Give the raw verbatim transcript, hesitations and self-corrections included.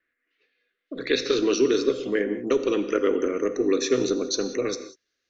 Aquestes mesures de foment no poden preveure repoblacions amb exemplars